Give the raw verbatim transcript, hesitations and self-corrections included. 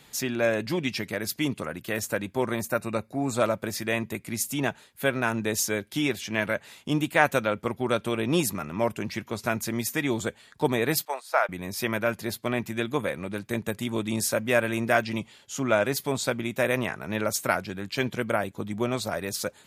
Il giudice che ha respinto la richiesta di porre in stato d'accusa la presidente Cristina Fernández Kirchner, indicata dal procuratore Nisman, morto in circostanze misteriose, come responsabile insieme ad altri esponenti del governo del tentativo di insabbiare le indagini sulla responsabilità iraniana nella strage del centro ebraico di Buenos Aires